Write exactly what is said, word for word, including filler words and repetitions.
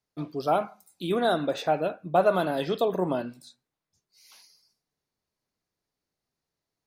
imposar i una ambaixada va demanar ajut als romans.